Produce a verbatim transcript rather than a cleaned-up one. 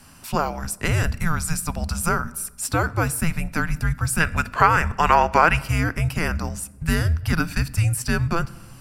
flowers, and irresistible desserts. Start by saving thirty-three percent with Prime on all body care and candles. Then get a fifteen stem bundle.